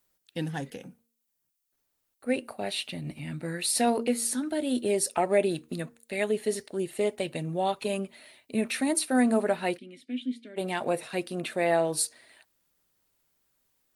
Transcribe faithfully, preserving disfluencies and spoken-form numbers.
in hiking? Great question, Amber. So if somebody is already, you know, fairly physically fit, they've been walking, you know, transferring over to hiking, especially starting out with hiking trails